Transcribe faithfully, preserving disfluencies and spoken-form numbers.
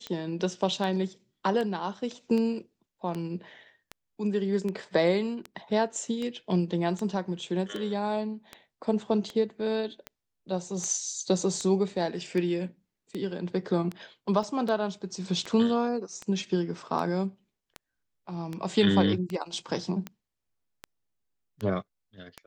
dass wahrscheinlich alle Nachrichten von unseriösen Quellen herzieht und den ganzen Tag mit Schönheitsidealen konfrontiert wird, das ist, das ist so gefährlich für die, für ihre Entwicklung. Und was man da dann spezifisch tun soll, das ist eine schwierige Frage. Ähm, auf jeden Fall Mhm. irgendwie ansprechen. Ja, ja, klar.